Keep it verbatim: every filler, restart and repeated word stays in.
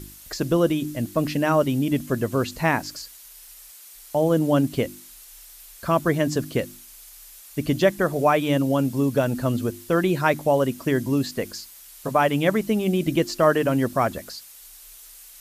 flexibility, and functionality needed for diverse tasks. All-in-one kit. Comprehensive kit. The Kajector Hawaii N one glue gun comes with thirty high-quality clear glue sticks, providing everything you need to get started on your projects.